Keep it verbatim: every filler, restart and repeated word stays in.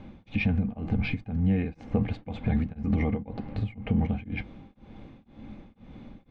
wciśniętym Altem, Shiftem nie jest dobry sposób, jak widać, za dużo roboty. Zresztą tu można się gdzieś